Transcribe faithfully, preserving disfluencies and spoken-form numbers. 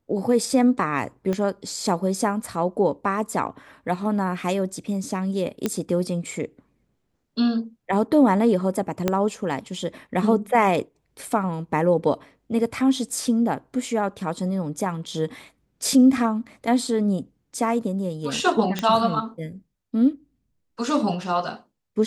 我会先把比如说小茴香、草果、八角，然后呢还有几片香叶一起丢进去，嗯然后炖完了以后再把它捞出来，就是然后嗯再放白萝卜。那个汤是清的，不需要调成那种酱汁，清汤，但是你加一点点盐，不是红这样是烧的吗？很鲜。嗯。不是红烧的。